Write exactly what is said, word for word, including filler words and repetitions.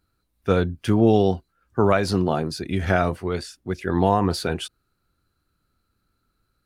the dual horizon lines that you have with, with your mom, essentially.